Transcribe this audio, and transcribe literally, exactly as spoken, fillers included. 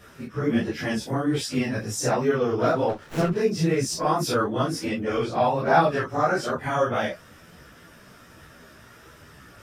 Improvement to transform your skin at the cellular level. Something today's sponsor, OneSkin, knows all about. Their products are powered by